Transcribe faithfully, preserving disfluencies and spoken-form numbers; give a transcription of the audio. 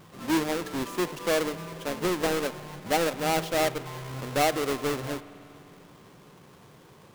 Die mensen die zo gestorven zijn heel weinig, weinig nazaten en daardoor is deze